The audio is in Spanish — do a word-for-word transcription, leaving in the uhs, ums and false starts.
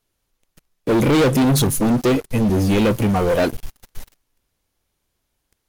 El río tiene su fuente en deshielo primaveral.